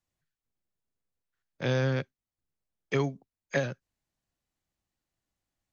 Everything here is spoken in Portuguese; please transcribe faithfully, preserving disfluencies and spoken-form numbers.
É, eu, é,